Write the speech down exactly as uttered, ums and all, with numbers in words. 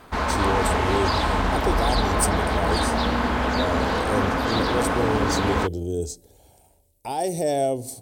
She wants to live. I think I need some advice. Uh, and you know, let's bring in Shanika to this. I have